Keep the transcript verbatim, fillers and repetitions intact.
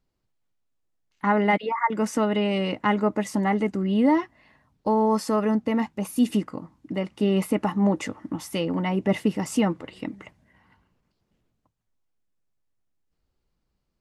¿Hablarías algo sobre algo personal de tu vida o sobre un tema específico del que sepas mucho? No sé, una hiperfijación, por ejemplo.